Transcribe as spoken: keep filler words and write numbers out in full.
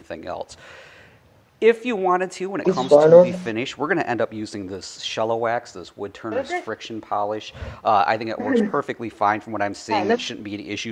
anything else. If you wanted to, when it comes to the finish, we're going to end up using this Shellawax, this Wood Turner's friction polish. Uh, I think it works perfectly fine from what I'm seeing. It shouldn't be an issue.